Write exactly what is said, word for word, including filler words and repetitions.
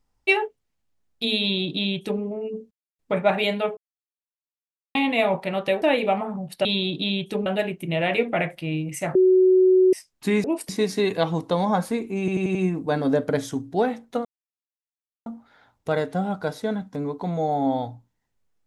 y, y tú pues vas viendo qué viene o que no te gusta y vamos a ajustar y, y tú mando el itinerario para que se Sí, ajuste. sí, sí, ajustamos así y bueno, de presupuesto para estas vacaciones tengo como